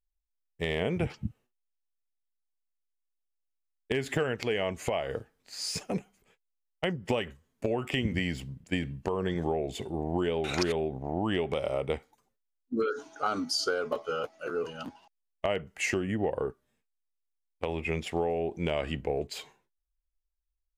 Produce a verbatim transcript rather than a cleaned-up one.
and is currently on fire. Son of, I'm like borking these these burning rolls real, real, real bad. I'm sad about that. I really am. I'm sure you are. Intelligence roll. No, he bolts.